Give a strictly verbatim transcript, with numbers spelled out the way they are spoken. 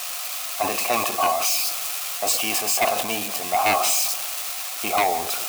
And it came to pass, as Jesus sat at meat in the house, behold,